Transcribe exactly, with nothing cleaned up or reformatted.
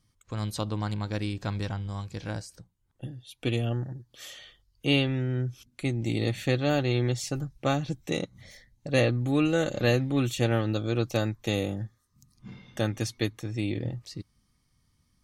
Poi non so, domani magari cambieranno anche il resto. Eh, speriamo. E, che dire, Ferrari messa da parte, Red Bull, Red Bull c'erano davvero tante, tante aspettative. Sì.